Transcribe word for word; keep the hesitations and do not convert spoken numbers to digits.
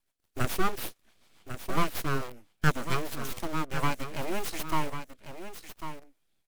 maar soms, maar vooral van advertenties, het immuunsysteem, het immuunsysteem